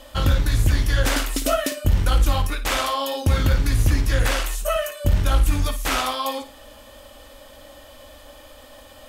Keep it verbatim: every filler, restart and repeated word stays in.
Let me see your hips. Now drop it low and let me see your hips. Down to the floor.